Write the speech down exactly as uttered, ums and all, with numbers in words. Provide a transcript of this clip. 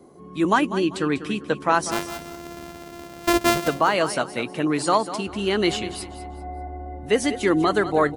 You might need to repeat the process. The BIOS update can resolve T P M issues. Visit your motherboard